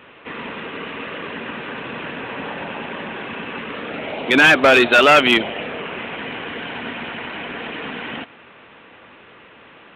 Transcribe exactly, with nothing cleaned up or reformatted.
Good night, buddies. I love you.